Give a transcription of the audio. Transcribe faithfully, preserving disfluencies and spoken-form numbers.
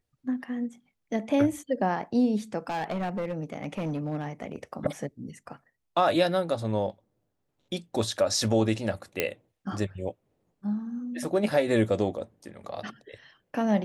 こんな感じ。じゃあ点数がいい人から選べるみたいな権利もらえたりとかもするんですか？あ、いや、なんかその、いっこしか志望できなくて、あ、ゼミを。あでそこーに入れるかどうかっていうのがあって。かなり